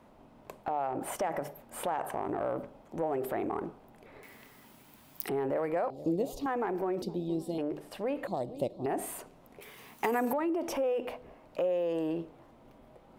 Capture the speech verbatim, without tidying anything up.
um, stack of slats on, or rolling frame on. And there we go. And this time I'm going to be using three card thickness. And I'm going to take a